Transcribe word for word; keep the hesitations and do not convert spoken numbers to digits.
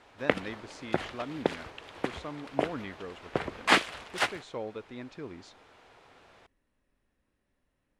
Then they besieged La Mina, where some more Negroes were taken, which they sold at the Antilles.